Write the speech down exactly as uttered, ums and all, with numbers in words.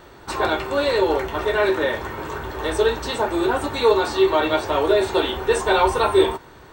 から声をかけられて、それに小さくうなずくようなシーンもありました小田義則ですから、おそらく